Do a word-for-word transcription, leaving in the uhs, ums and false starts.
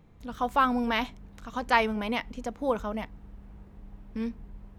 แล้วเขาฟังมึงไหมเขาเข้าใจมึงไหมเนี่ยที่จะพูดเขาเนี่ยอืม